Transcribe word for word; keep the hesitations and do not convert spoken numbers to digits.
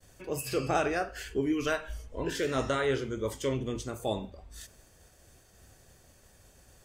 Pozdro Marian mówił, że on się nadaje, żeby go wciągnąć na fondo.